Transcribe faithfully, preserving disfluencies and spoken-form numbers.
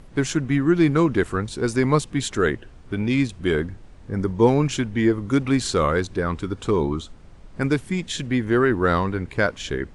There should be really no difference, as they must be straight, the knees big, and the bone should be of goodly size down to the toes, and the feet should be very round and cat-shaped.